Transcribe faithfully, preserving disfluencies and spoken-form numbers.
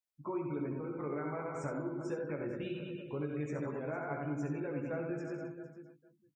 implementó el programa Salud Cerca de Ti, con el que se apoyará a quince mil habitantes